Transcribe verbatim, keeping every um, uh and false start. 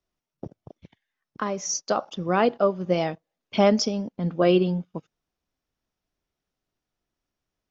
I stopped right over there, panting and waiting for